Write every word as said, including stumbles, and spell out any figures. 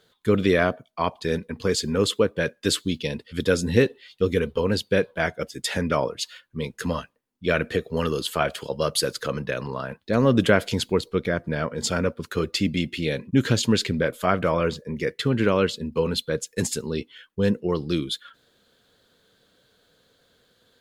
Go to the app, opt in, and place a no-sweat bet this weekend. If it doesn't hit, you'll get a bonus bet back up to ten dollars. I mean, come on. You got to pick one of those five twelve upsets coming down the line. Download the DraftKings Sportsbook app now and sign up with code T B P N. New customers can bet five dollars and get two hundred dollars in bonus bets instantly, win or lose.